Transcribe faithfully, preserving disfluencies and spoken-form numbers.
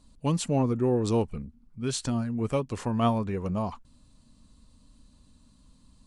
Once more the door was opened, this time without the formality of a knock.